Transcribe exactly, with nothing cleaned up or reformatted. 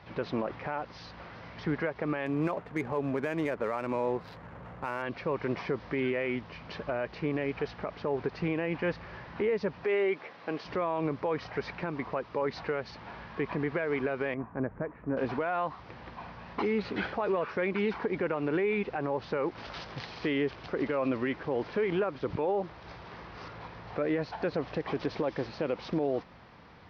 She doesn't like cats. She would recommend not to be home with any other animals, and children should be aged uh, teenagers, perhaps older teenagers. He is a big and strong and boisterous. He can be quite boisterous, but he can be very loving and affectionate as well. He's, he's quite well trained. He is pretty good on the lead, and also he is pretty good on the recall too. He loves a ball, but he has, does have a particular dislike, as I said, of small